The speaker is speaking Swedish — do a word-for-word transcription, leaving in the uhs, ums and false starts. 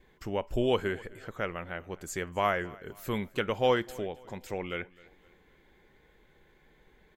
prova på hur själva den här H T C Vive funkar. Du har ju två kontroller